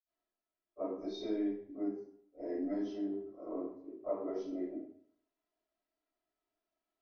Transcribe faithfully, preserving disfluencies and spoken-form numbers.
of the city with a measure of the population movement.